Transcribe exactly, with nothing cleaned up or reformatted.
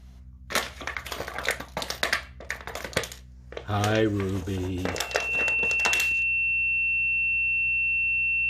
Hi, Ruby.